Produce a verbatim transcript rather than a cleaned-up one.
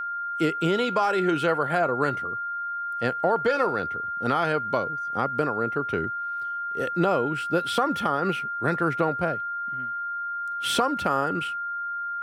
anybody who's ever had a renter and, or been a renter, and I have both, I've been a renter too, it knows that sometimes renters don't pay. Mm-hmm. Sometimes